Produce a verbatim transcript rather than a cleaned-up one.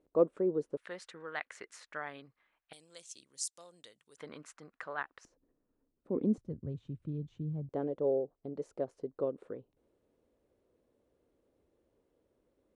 Godfrey was the first to relax its strain, and Letty responded with an instant collapse. For instantly she feared she had done it all and disgusted Godfrey.